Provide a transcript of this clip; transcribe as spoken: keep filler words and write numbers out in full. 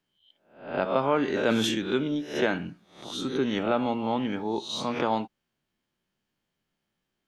La parole est à Monsieur Dominique Tian, pour soutenir l'amendement numéro cent quarante.